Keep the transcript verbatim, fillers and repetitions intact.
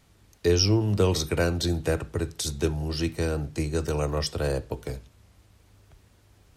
És un dels grans intèrprets de música antiga de la nostra època.